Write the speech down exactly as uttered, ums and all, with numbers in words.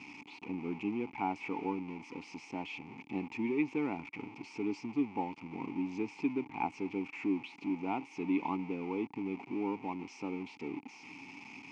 and Virginia passed her ordinance of secession, and two days thereafter, the citizens of Baltimore resisted the passage of troops through that city on their way to make war upon the southern states.